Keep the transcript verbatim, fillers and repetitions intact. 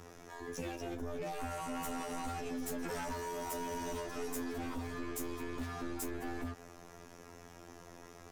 Где-то гуляет с